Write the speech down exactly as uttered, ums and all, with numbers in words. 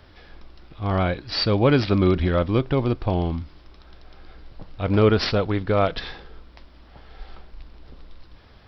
Alright, so what is the mood here? I've looked over the poem. I've noticed that we've got